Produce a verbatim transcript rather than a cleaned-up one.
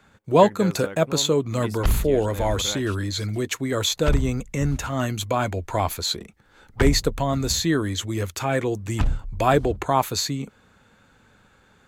Welcome to episode number four of our series in which we are studying End Times Bible Prophecy, based upon the series we have titled The Bible Prophecy.